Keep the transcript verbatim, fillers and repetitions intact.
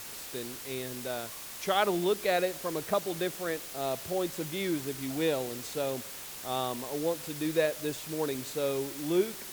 and, and uh, try to look at it from a couple different uh, points of views, if you will. And so um, I want to do that this morning. So Luke